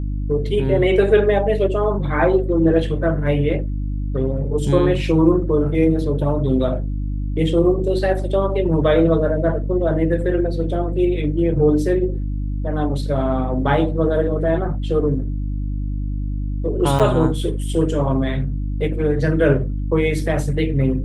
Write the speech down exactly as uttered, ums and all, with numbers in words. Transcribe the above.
तो ठीक है, हम्म। नहीं तो फिर मैं अपने सोचा हूँ भाई, तो मेरा छोटा भाई है, तो उसको मैं हम्म। शोरूम खोल के मैं सोचा हूँ दूंगा। ये शोरूम तो शायद सोचा हूँ कि मोबाइल वगैरह का रखूंगा, नहीं तो फिर मैं सोचा हूँ कि ये होलसेल, क्या नाम उसका, बाइक वगैरह जो होता है ना शोरूम, तो हाँ उसका हाँ। सोच सो, सोचा हूँ मैं, एक जनरल, कोई स्पेसिफिक नहीं।